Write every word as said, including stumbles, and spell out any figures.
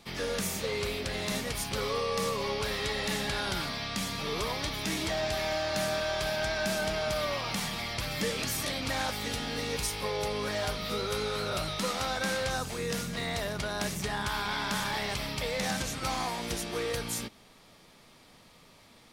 the same and it's flowing only for you. They say nothing lives forever, but our love will never die. And as long as we're